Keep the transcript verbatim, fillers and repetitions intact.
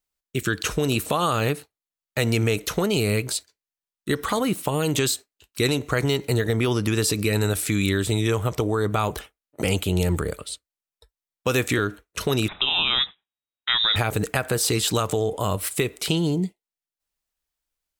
If you're twenty-five and you make twenty eggs, you're probably fine just getting pregnant, and you're going to be able to do this again in a few years, and you don't have to worry about banking embryos. But if you're twenty-four, have an F S H level of fifteen,